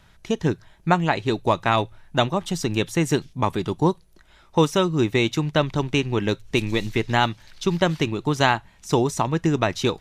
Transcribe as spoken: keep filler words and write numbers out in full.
thiết thực, mang lại hiệu quả cao, đóng góp cho sự nghiệp xây dựng, bảo vệ Tổ quốc. Hồ sơ gửi về Trung tâm Thông tin Nguồn lực Tình nguyện Việt Nam, Trung tâm Tình nguyện Quốc gia, số sáu mươi tư Bà Triệu,